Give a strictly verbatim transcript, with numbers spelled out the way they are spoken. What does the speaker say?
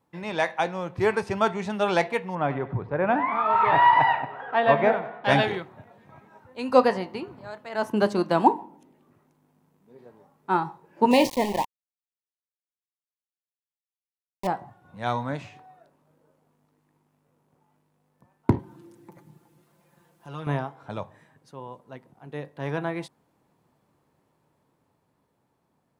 నువ్వు theatre cinema చూసిన తర్వాత లెక్కెట్ నువ్వు నాకు చెప్పు, సరేనా? ఇంకొక చెడ్డి ఎవరి పేరు వస్తుందో చూద్దాము. ఉమేష్ చంద్ర. యా ఉమేష్. హలో నయా. హలో. సో లైక్ అంటే టైగర్ నాగేష్